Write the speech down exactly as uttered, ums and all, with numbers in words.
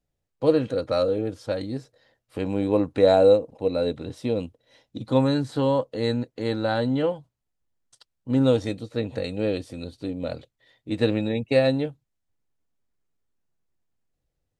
por el Tratado de Versalles, fue muy golpeado por la depresión y comenzó en el año mil novecientos treinta y nueve, si no estoy mal. ¿Y terminó en qué año?